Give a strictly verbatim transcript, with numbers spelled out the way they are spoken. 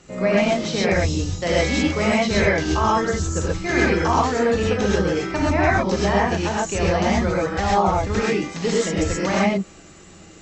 Grand Cherokee. The Jeep Grand Cherokee offers superior off-road capability comparable to that of the upscale Land Rover L R three. This is a Grand